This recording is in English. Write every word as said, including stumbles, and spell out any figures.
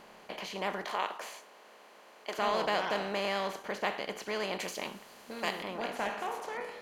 because she never talks. It's all oh, about wow. the male's perspective. It's really interesting. Mm. But anyways. What's that called, sorry?